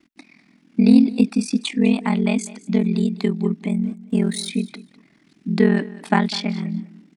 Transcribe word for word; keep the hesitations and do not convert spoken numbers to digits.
L'île était située à l'est de l'île de Wulpen et au sud de Walcheren.